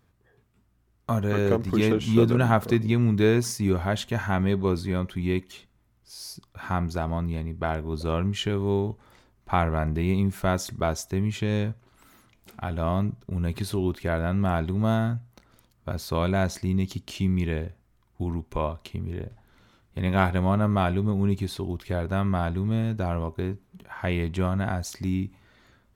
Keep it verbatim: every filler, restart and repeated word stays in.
آره دیگه یه دونه هفته دیگه مونده سی و هشت که همه بازی هم تو یک همزمان یعنی برگزار میشه و پرونده این فصل بسته میشه. الان اونایی که سقوط کردن معلومن و سوال اصلی اینه که کی میره اروپا، کی میره، یعنی قهرمانم معلومه، اونی که سقوط کردن معلومه. در واقع هیجان اصلی